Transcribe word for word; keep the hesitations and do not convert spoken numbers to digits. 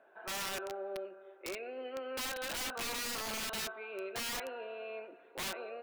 إن الأبرار في نعيم وإن